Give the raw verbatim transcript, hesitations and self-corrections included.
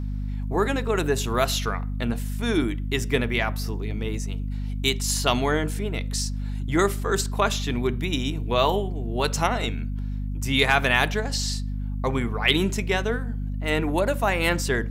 We're gonna go to this restaurant and the food is gonna be absolutely amazing. It's somewhere in Phoenix. Your first question would be, well, what time? Do you have an address? Are we riding together? And what if I answered,